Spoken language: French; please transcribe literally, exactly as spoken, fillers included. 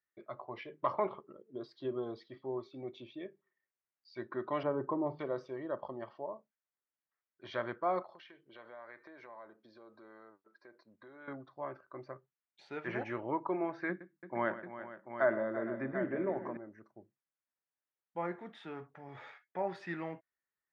accroché. Par contre, le ce qui est, heu, ce qu'il faut aussi notifier, c'est que quand j'avais commencé la série la première fois, j'avais pas accroché. J'avais arrêté genre à l'épisode, heu, peut-être deux ou trois, un truc comme ça C'est et j'ai vrai? dû recommencer. Ouais, ouais, ouais. Ah la la le début, il est long quand même, je trouve. Bah, écoute, heu, pas pas aussi long